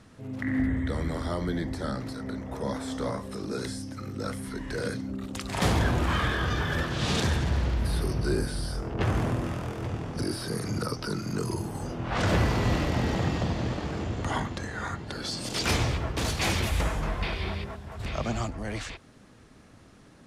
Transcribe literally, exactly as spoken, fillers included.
Don't know how many times I've been crossed off the list and left for dead. So this, this ain't nothing new. Bounty hunters. I've been hunting ready for